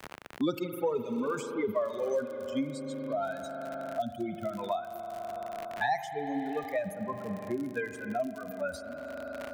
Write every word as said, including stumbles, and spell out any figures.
looking for the mercy of our Lord Jesus Christ unto eternal life. Actually, when you look at the book of Jude, there's a number of lessons.